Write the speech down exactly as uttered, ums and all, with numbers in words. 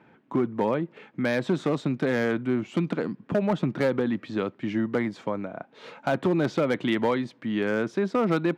Good boy. Mais c'est ça, c'est une, euh, de, c'est une très, pour moi, c'est un très bel épisode. Puis j'ai eu bien du fun à, à tourner ça avec les boys. Puis euh, c'est ça, je, dé,